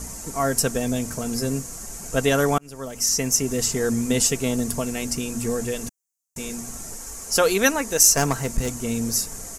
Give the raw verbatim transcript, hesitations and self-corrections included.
are to Bama and Clemson. But the other ones were like Cincy this year, Michigan in twenty nineteen, Georgia in twenty nineteen. So even like the semi-big games